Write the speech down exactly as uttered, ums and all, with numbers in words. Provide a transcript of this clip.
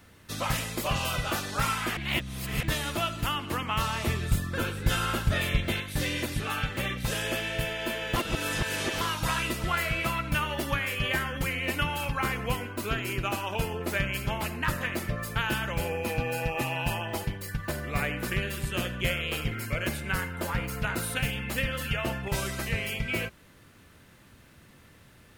Fight for the pride. Never compromise. There's nothing it seems like except my right way or no way. I win or I won't play the whole thing or nothing at all. Life is a game, but it's not quite the same till you're pushing it.